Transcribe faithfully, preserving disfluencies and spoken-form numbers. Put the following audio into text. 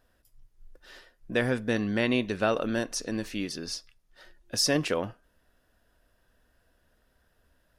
There have been many developments in the fuses. Essential